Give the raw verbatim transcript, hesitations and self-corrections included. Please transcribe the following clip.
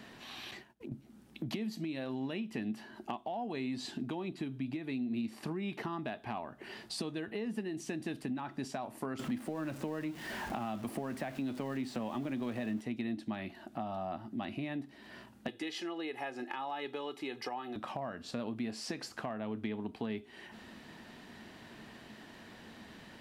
gives me a latent, uh, always going to be giving me three combat power. So there is an incentive to knock this out first before an authority, uh, before attacking authority. So I'm going to go ahead and take it into my, uh, my hand. Additionally, it has an ally ability of drawing a card. So that would be a sixth card I would be able to play.